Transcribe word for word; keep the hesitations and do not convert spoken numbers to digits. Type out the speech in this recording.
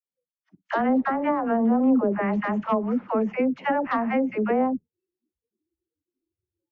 دانشمندی از آنجا می‌گذشت. از طاووس پرسید چرا پرهای زیبایت